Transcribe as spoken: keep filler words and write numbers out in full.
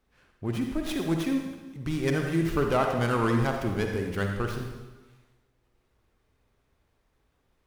Would you put you? Would you be interviewed for a documentary where you have to admit that you drink person?